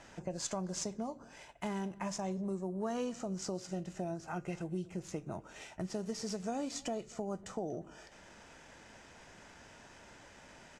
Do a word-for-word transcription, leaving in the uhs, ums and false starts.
I get a stronger signal, and as I move away from the source of interference, I'll get a weaker signal. And so this is a very straightforward tool.